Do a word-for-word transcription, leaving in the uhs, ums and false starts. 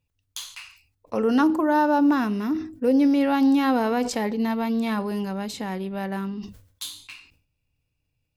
Olunaku lwa bamaama lunyumirwa nnyo abo abakyalina bannyaabwe nga bakyali balamu.